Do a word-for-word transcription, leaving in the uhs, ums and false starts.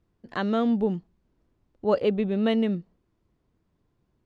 amambom wɔ Ebibimanim.